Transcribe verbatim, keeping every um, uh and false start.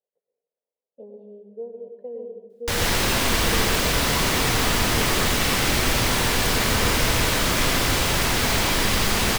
Ingingo ya karindwi